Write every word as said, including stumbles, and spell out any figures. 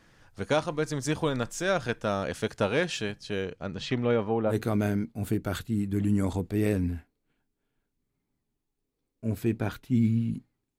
וככה בעצם הצליחו לנצח את האפקט הרשת, שאנשים לא יבואו לה... Et quand même, on fait partie de l'Union européenne. On fait partie